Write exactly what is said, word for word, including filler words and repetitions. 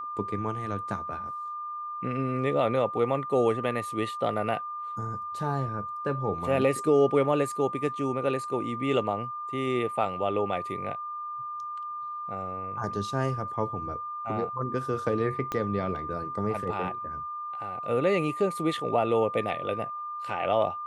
โปเกมอนให้เราจับอะครับอืมนึกออกนึกออกโปเกมอนโกใช่ไหมในสวิชตอนนั้นอะอ่าใช่ครับแต่ผมใช่ อะ Let's Go โปเกมอน Let's Go ปิกาจูไม่ก็ Let's Go Eevee หรอมั้งที่ฝั่งวาโลหมายถึงอะอ่อาจจะาใช่ครับเพราะผมแบบโปเกมอนอ่าก็คือเคยเล่นแค่เกมเดียวหลังจากนั้นก็ไม่เคยผ่านผ่านเล่นเลยครับอ่าเออแล้วอย่างนี้เครื่องสวิชของวาโลไปไหนแล้วเนี่ยขายแล้วอ่ะ